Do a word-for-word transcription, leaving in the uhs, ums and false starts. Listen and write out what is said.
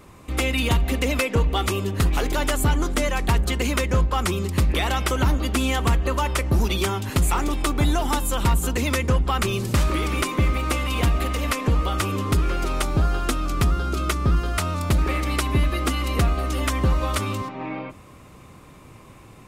तेरी अख देवे डोपामीन हल्का जा सानू तेरा टच देवे डोपामीन गैरां तो लंघ दियां वट वट घूरियां सानू तू बिल्लो हस हस देवे डोपामीन बेबी बेबी तेरी अख देवे डोपामीन बेबी बेबी तेरी अख देवे डोपामीन